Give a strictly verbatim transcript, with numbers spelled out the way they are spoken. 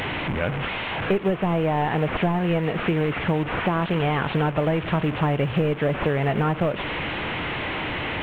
Yes. It was a uh, an Australian series called Starting Out, and I believe Totty played a hairdresser in it, and I thought